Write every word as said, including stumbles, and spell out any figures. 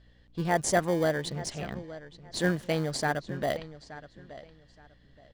He had several letters in his hand. Sir Nathaniel sat up in bed.